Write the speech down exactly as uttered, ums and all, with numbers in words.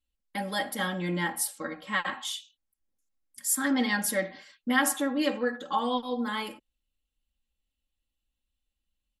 and let down your nets for a catch." Simon answered, "Master, we have worked all night